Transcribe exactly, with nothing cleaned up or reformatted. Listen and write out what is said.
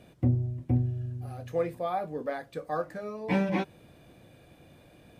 Uh, twenty-five, we're back to Arco.